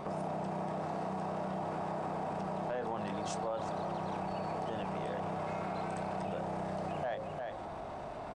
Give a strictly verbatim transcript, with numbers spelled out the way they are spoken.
I had one in each squad. Didn't appear. But, alright, alright.